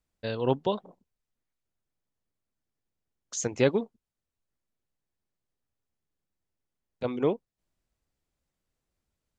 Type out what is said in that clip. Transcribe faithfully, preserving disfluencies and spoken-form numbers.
آه، اوروبا. سانتياغو. كامب نو.